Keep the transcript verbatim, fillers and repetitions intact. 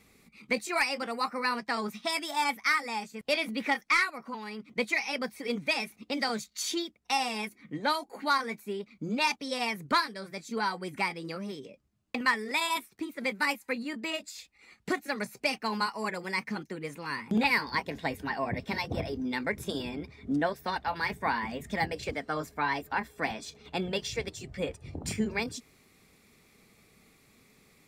that you are able to walk around with those heavy-ass eyelashes. It is because our coin that you're able to invest in those cheap-ass, low-quality, nappy-ass bundles that you always got in your head. And my last piece of advice for you, bitch, put some respect on my order when I come through this line. Now I can place my order. Can I get a number ten, no salt on my fries? Can I make sure that those fries are fresh? And make sure that you put two ranch